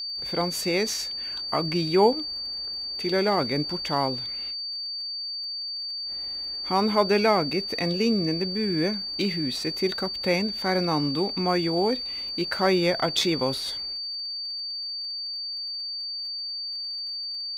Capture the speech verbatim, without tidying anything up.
Francés agio til å lage en portal. Han hadde laget en lignende bue i huset til kaptein Fernando Mayor i Calle Archivos.